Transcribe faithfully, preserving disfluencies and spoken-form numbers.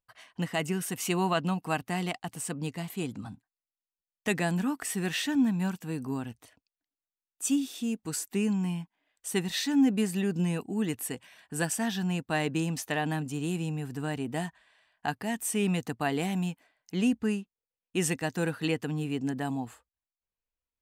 находился всего в одном квартале от особняка Фельдман. Таганрог — совершенно мертвый город. Тихие, пустынные, совершенно безлюдные улицы, засаженные по обеим сторонам деревьями в два ряда, акациями, тополями, липой, из-за которых летом не видно домов.